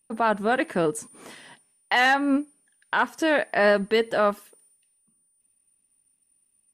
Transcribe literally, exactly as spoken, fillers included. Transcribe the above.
about verticals. Um, after a bit of